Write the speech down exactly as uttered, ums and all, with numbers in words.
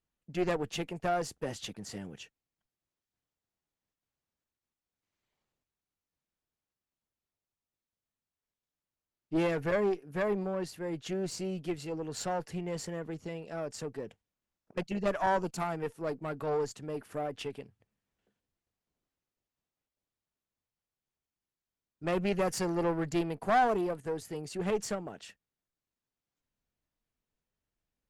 Do that with chicken thighs, best chicken sandwich. Yeah, very, very moist, very juicy, gives you a little saltiness and everything. Oh, it's so good. I do that all the time if like my goal is to make fried chicken. Maybe that's a little redeeming quality of those things you hate so much.